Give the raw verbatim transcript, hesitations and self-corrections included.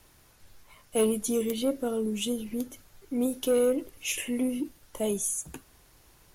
Elle est dirigée par le jésuite Michael Schultheis.